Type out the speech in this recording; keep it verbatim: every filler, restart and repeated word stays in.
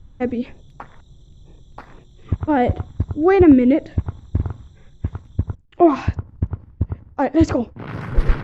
Abby. But wait a minute. Oh, all right, let's go.